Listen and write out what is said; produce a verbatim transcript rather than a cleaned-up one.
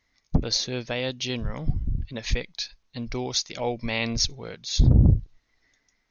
The Surveyor-General, in effect, endorsed the old man's words.